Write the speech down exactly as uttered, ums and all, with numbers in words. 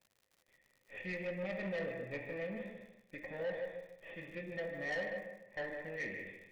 She would never know the difference because she did not know how to read.